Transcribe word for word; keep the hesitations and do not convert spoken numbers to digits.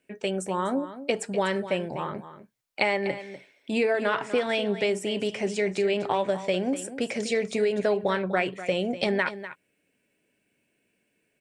things long, it's one thing long. And you're not feeling busy because you're doing all the things, because you're doing the one right thing in that